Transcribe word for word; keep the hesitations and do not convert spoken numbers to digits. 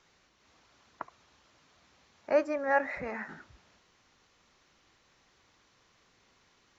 эдди мерфи